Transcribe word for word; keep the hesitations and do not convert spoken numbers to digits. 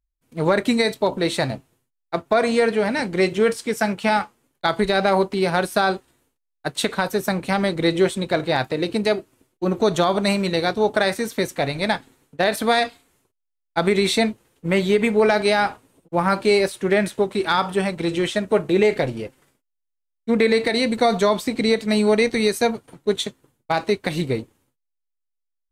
Working as population है। अब per year जो है ना ग्रेजुएट्स की संख्या काफ़ी ज़्यादा होती है, हर साल अच्छे खासे संख्या में ग्रेजुएट्स निकल के आते हैं, लेकिन जब उनको जॉब नहीं मिलेगा तो वो क्राइसिस फेस करेंगे ना। दैट्स वाई अभी रिसेंट में ये भी बोला गया वहाँ के स्टूडेंट्स को कि आप जो है ग्रेजुएशन को डिले करिए। क्यों डिले करिए? बिकॉज जॉब से क्रिएट नहीं हो रही, तो ये सब कुछ बातें कही गई।